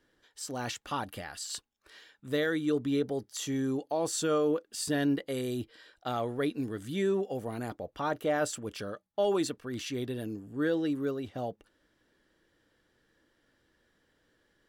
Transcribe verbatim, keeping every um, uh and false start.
slash podcasts. There you'll be able to also send a uh, rate and review over on Apple Podcasts, which are always appreciated and really, really help